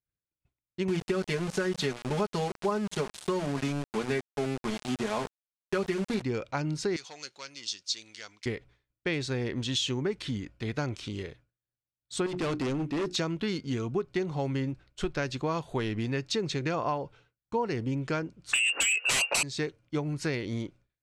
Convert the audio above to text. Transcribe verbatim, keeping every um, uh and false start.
因为朝廷财政无法度满足所有人群的公费医疗，朝廷对着安世芳的管理是真严格，百姓毋是想要去就当去的。所以朝廷伫咧针对药物等方面出台一寡惠民的政策了后，鼓励民间珍惜养济院，